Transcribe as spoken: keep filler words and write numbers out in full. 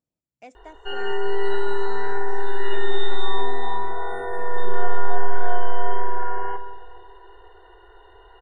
Esta fuerza rotacional es la que se denomina torque Ohm.